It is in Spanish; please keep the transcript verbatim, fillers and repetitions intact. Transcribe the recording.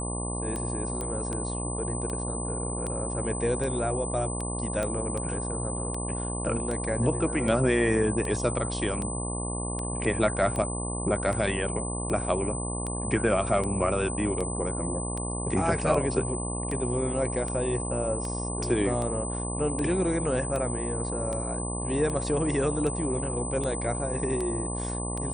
Sí, sí, sí, eso se me hace súper interesante, ¿verdad? O sea, meterte en el agua para quitar los, los peces, o sea, no, no es una caña ¿Vos ni qué nada. opinás de, de esa atracción que es la caja, la caja de hierro, la jaula, que te baja a un bar de tiburón, por ejemplo? Ah, claro, que te, pon- que te ponen una caja y estás... Sí, No, no, no, yo creo que no es para mí, o sea, vi demasiados videos donde los tiburones rompen la caja y, y